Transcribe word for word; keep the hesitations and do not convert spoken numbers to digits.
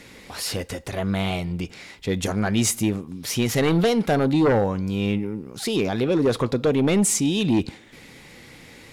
Siete tremendi, cioè giornalisti si, se ne inventano di ogni, sì, a livello di ascoltatori mensili